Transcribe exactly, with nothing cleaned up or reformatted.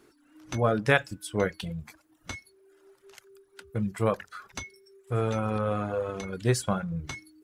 While that it's working, I'm gonna drop uh, this one.